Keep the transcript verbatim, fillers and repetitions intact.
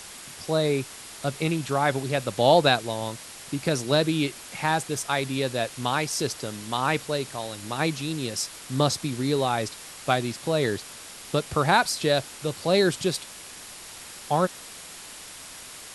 play of any drive where we had the ball that long, because Lebby has this idea that my system, my play calling, my genius must be realized by these players. But perhaps, Jeff, the players just aren't